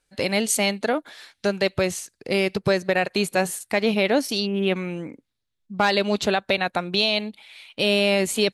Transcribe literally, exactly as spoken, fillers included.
en el centro, donde pues eh, tú puedes ver artistas callejeros y mm, vale mucho la pena también. Eh, si de